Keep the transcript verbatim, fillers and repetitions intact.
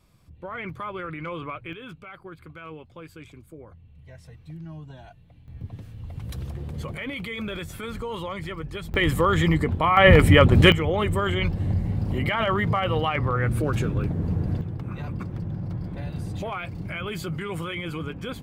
Brian probably already knows about it. It is backwards compatible with PlayStation four. Yes, I do know that. So any game that is physical, as long as you have a disc-based version, you can buy. If you have the digital-only version, you gotta rebuy the library, unfortunately. Yep. That is true. But at least the beautiful thing is with a disc